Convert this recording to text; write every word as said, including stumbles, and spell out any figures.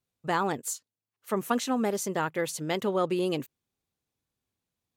Balance. From functional medicine doctors to mental well-being and